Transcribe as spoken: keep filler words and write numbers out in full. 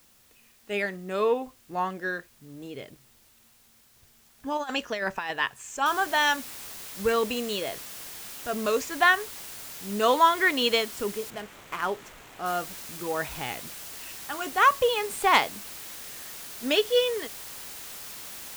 They are no longer needed. Well, let me clarify that. Some of them will be needed, but most of them no longer needed, so get them out of your head. And with that being said, making